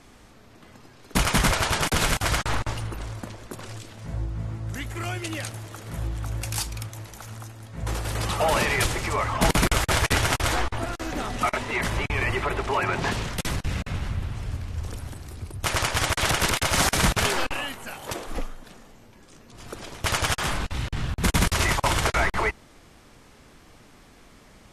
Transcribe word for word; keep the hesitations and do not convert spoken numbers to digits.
Прикрой меня! All areas secure. Hold your R C X D ready for deployment.